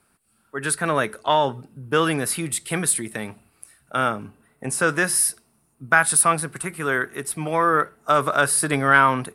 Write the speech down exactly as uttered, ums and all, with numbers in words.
we're just kind of like all building this huge chemistry thing. Um, and so this batch of songs in particular, it's more of us sitting around